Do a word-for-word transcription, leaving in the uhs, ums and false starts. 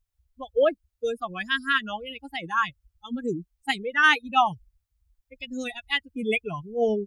บอกโอ๊ยเกินสองร้อยห้าสิบห้าน้องยังไงก็ใส่ได้เอามาถึงใส่ไม่ได้อีดอกเป็นกระเทยแอปแอดจะกินเล็กหรองง